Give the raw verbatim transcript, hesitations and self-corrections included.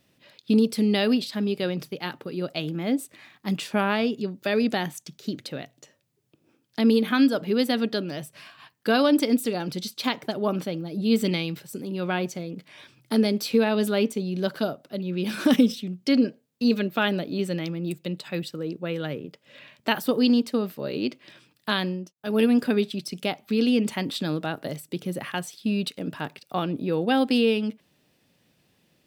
You need to know each time you go into the app what your aim is and try your very best to keep to it. I mean, hands up, who has ever done this? Go onto Instagram to just check that one thing, that username for something you're writing. And then two hours later, you look up and you realize you didn't even find that username and you've been totally waylaid. That's what we need to avoid. And I want to encourage you to get really intentional about this because it has huge impact on your well-being.